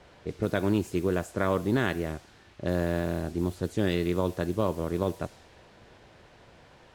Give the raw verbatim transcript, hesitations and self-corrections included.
e protagonisti di quella straordinaria eh, dimostrazione di rivolta di popolo, rivolta